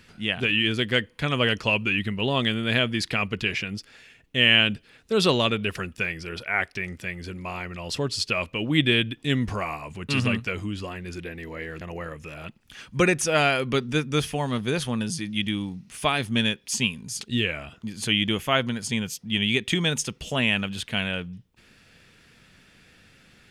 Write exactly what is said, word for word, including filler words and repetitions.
Yeah. That you, is like a kind of like a club that you can belong in. And then they have these competitions. And there's a lot of different things. There's acting things and mime and all sorts of stuff. But we did improv, which mm-hmm. is like the whose line is it anyway, or unaware of that. But it's uh, but th- this form of this one is you do five minute scenes. Yeah. So you do a five minute scene that's, you know, you get two minutes to plan of just kind of